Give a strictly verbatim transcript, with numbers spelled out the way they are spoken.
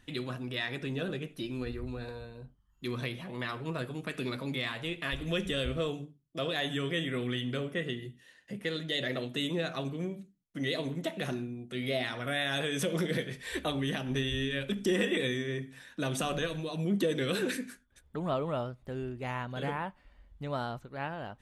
Cái vụ mà thành gà cái tôi nhớ là cái chuyện mà vụ mà vụ thì thằng nào cũng là cũng phải từng là con gà chứ, ai cũng mới chơi phải không, đâu có ai vô cái rù liền đâu. Cái thì, thì cái giai đoạn đầu tiên á, ông cũng tôi nghĩ ông cũng chắc là hành từ gà mà ra thôi, xong rồi ông bị hành thì ức chế rồi làm sao để ông ông muốn chơi nữa. Đúng rồi, đúng rồi, từ gà mà ra. Nhưng mà thực ra là